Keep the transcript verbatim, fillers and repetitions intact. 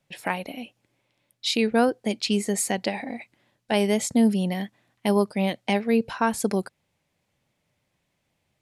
Friday. She wrote that Jesus said to her, "By this novena, I will grant every possible